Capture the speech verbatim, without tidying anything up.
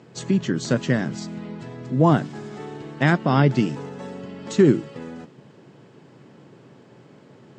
Features such as one. App I D. two.